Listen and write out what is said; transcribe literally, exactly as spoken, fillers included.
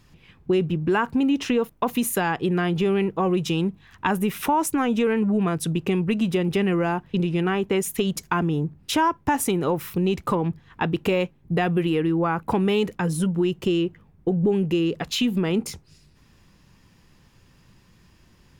wey be black military officer in Nigerian origin, as the first Nigerian woman to become Brigadier General in the United States Army. Chairperson of NIDCOM, Abike Dabiri-Eriwa, commend Azubuike Ogbonge achievement